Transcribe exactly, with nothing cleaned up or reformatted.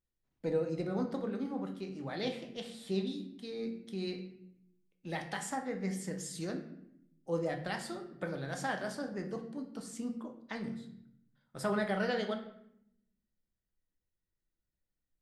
Pero, y te pregunto por lo mismo, porque igual es, es heavy que, que la tasa de deserción o de atraso, perdón, la tasa de atraso es de dos punto cinco años. O sea, una carrera de cuál.